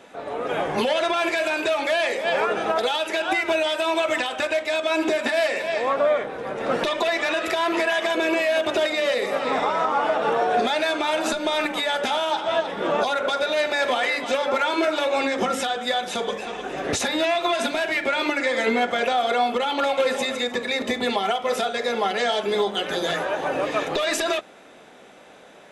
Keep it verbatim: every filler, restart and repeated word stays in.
मोड़ बांध के जानते होंगे, राजगद्दी पर राजाओं को बिठाते थे, क्या बांधते थे? तो कोई गलत काम करेगा? मैंने ये बताइए। मैंने मान सम्मान किया था और बदले में भाई जो ब्राह्मण लोगों ने फरसा दिया, संयोगवश मैं भी ब्राह्मण के घर में पैदा हो रहा हूँ। ब्राह्मणों को इस चीज की तकलीफ थी भी हमारा प्रसाद लेकर हमारे आदमी को करते जाए, तो इसे तो